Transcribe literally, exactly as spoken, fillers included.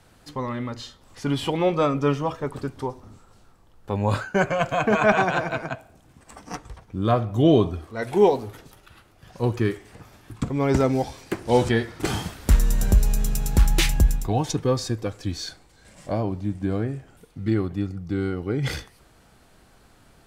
pendant les matchs. C'est le surnom d'un joueur qui est à côté de toi. Pas moi. La gourde. La gourde. Ok. Comme dans les amours. Ok. Comment s'appelle cette actrice? A. Odile de Ré. B. Odile de Ré.